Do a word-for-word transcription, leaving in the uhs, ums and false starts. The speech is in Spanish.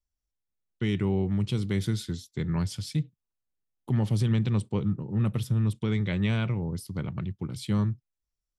pero muchas veces este, no es así. Como fácilmente nos puede- una persona nos puede engañar o esto de la manipulación